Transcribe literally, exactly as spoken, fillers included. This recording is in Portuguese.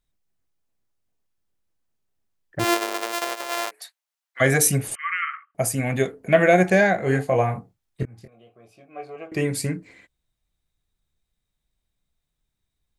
Mas assim, fora assim, onde eu na verdade até eu ia falar que não tinha ninguém conhecido, mas hoje eu tenho sim.